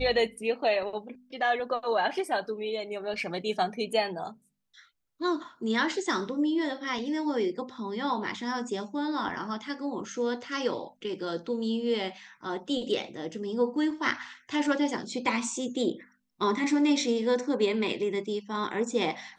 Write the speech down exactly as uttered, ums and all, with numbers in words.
月的机会。我不知道如果我要是想度蜜月，你有没有什么地方推荐呢？哦，你要是想度蜜月的话，因为我有一个朋友马上要结婚了，然后他跟我说他有这个度蜜月呃地点的这么一个规划。他说他想去大溪地，哦，他说那是一个特别美丽的地方，而且